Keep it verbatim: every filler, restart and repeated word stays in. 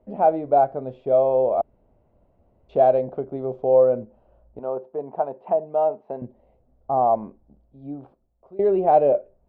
to have you back on the show. Uh, chatting quickly before, and you know, it's been kind of ten months, and um, you've clearly had a